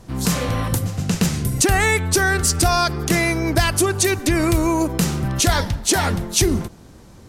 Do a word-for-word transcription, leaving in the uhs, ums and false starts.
Take turns talking, that's what you do. Chug, chug, chew.